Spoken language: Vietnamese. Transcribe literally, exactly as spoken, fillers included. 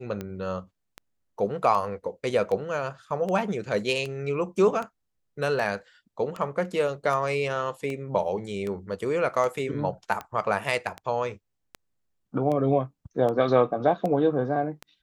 mình uh, cũng còn cũng, bây giờ cũng uh, không có quá nhiều thời gian như lúc trước á, nên là cũng không có chơi coi uh, phim bộ nhiều, mà chủ yếu là coi phim ừ. một tập hoặc là hai tập thôi. Đúng rồi, đúng rồi. Giờ, giờ, giờ cảm giác không có nhiều thời gian ấy.